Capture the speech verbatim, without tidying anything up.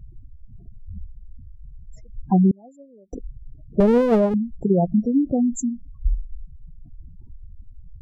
А меня зовут Леон. Приятно познакомиться.